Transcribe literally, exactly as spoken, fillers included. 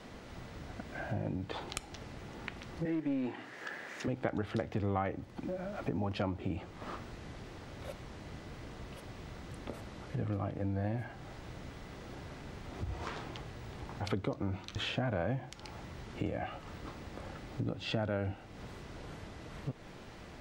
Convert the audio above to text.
and maybe make that reflected light a bit more jumpy. A bit of light in there. I've forgotten the shadow here. We've got shadow